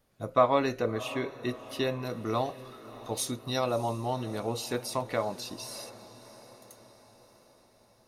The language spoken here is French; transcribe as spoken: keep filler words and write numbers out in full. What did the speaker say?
La parole est à Monsieur Étienne Blanc, pour soutenir l'amendement numéro sept cent quarante-six.